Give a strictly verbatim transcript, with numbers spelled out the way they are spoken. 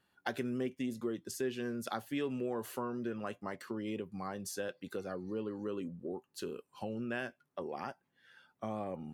I can make these great decisions. I feel more affirmed in like my creative mindset because I really, really work to hone that a lot. Um,